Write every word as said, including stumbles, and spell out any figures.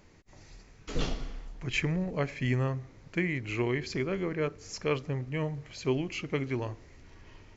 Почему Афина, ты и Джой всегда говорят с каждым днем все лучше как дела?